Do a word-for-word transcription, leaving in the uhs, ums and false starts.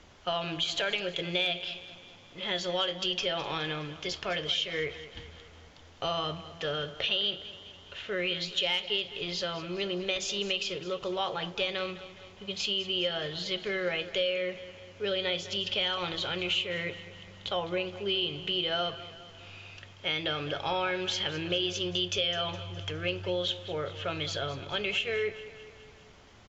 Um, starting with the neck, it has a lot of detail on um, this part of the shirt. Uh, the paint for his jacket is um, really messy, makes it look a lot like denim. You can see the uh, zipper right there. Really nice decal on his undershirt. It's all wrinkly and beat up. And um, the arms have amazing detail with the wrinkles for from his um, undershirt.